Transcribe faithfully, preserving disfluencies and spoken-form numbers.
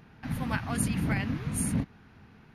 for my Aussie friends.